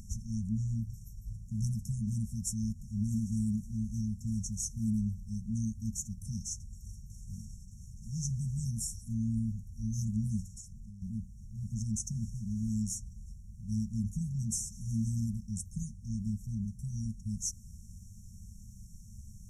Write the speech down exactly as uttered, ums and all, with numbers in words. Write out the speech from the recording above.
Medicare Benefits Act, a mammogram or other cancer screening at no extra cost. These are good news for a lot of Americans. It represents two important ways that the improvements we made as part of the Affordable Care Act, which